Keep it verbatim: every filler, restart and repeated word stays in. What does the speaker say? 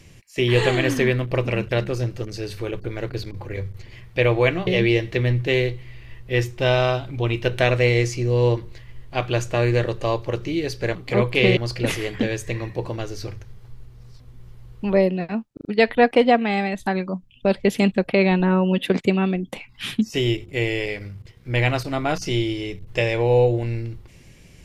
Sí, yo también estoy viendo portarretratos, entonces fue lo primero que se me ocurrió. Pero bueno, Sí. evidentemente esta bonita tarde he sido aplastado y derrotado por ti. Espero, creo que Ok. esperemos que la siguiente vez tenga un poco más de suerte. Bueno, yo creo que ya me debes algo, porque siento que he ganado mucho últimamente. Sí, eh, me ganas una más y te debo un,